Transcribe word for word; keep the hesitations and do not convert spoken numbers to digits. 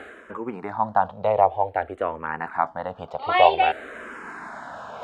คุณผู้หญิงได้ห้องตามได้รับห้องตามที่จองมานะครับไม่ได้ผิดจากที่จองมา